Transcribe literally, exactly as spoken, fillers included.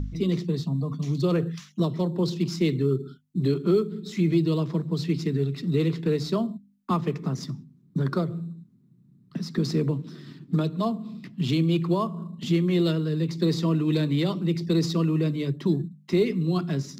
une expression. Donc, vous aurez la force fixée de, de E suivie de la force fixée de, de l'expression affectation. D'accord? Est-ce que c'est bon? Maintenant, j'ai mis quoi? J'ai mis l'expression l'oulania, l'expression l'oulania tout T moins S.